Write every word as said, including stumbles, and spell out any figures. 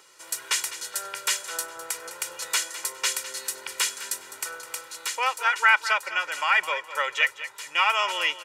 Well, that wraps up another My Boat project. Not only